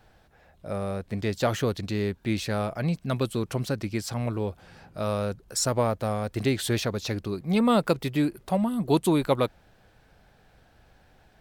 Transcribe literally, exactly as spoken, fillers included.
uh tinte chaksho tinte pisha ani number two tromsa digi samlo uh sabata tinte swesha ba chekdu nyema kap tidu thoma gochu ikapla